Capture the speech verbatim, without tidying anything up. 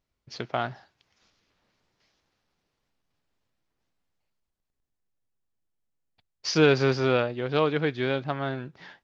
吃饭。是是是，有时候就会觉得他们